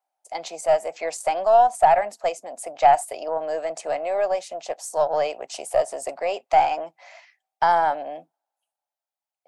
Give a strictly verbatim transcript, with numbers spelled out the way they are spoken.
And she says, if you're single, Saturn's placement suggests that you will move into a new relationship slowly, which she says is a great thing. Um,